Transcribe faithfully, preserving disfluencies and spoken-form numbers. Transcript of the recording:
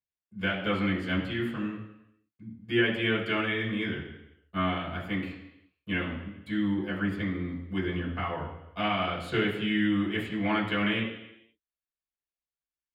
that doesn't exempt you from the idea of donating either. Uh, I think, you know, do everything within your power. Uh, so if you if you want to donate,